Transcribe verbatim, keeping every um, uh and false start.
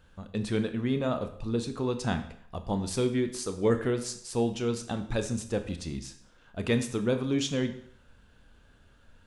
into an arena of political attack upon the Soviets of workers, soldiers and peasants' deputies, against the revolutionary